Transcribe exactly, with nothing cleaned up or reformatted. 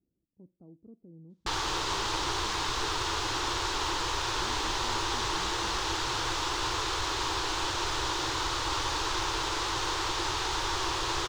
O tau proteinu